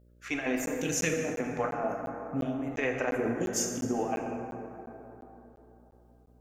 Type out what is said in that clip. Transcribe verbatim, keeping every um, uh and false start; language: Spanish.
Finalizó tercera temporada, nuevamente detrás de Woods y Duval.